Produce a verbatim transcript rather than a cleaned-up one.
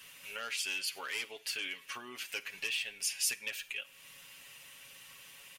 nurses were able to improve the conditions significantly.